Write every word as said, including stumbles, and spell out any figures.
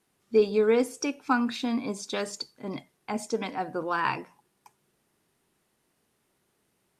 The heuristic function is just an estimate of the lag.